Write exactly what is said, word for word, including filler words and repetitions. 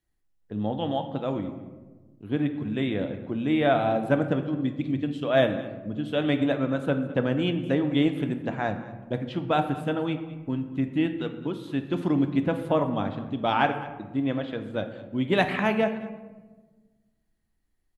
الموضوع معقد قوي. غير الكليه، الكليه زي ما انت بتقول بيديك مئتين سؤال، مئتين سؤال ما يجي لا مثلا ثمانين تلاقيهم جايين في الامتحان. لكن شوف بقى في الثانوي كنت تت- بص تفرم الكتاب فرمه عشان تبقى عارف الدنيا ماشيه ازاي، ويجي لك حاجه.